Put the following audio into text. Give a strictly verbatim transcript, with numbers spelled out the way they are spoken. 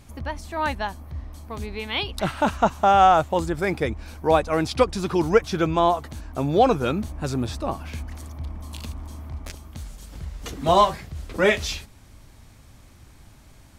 It's the best driver. Probably be me. Positive thinking. Right, our instructors are called Richard and Mark, and one of them has a moustache. Mark, Rich.